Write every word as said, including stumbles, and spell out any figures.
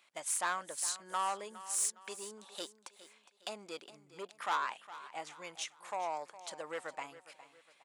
That sound of snarling, spitting hate ended in mid-cry as Wrench crawled to the riverbank.